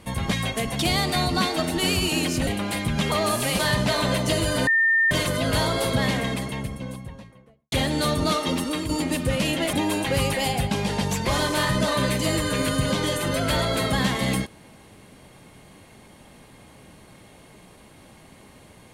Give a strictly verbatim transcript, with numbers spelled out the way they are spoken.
that can no longer please you. Oh, baby, I'm gonna do this love of mine can no longer move you, baby, ooh, baby. So what am I gonna do with this love of mine?